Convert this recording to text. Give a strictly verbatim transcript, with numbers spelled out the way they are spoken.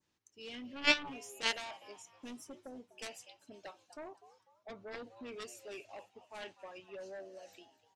D'Andrea Musetta is principal guest conductor, a role previously occupied by Yoel Levi.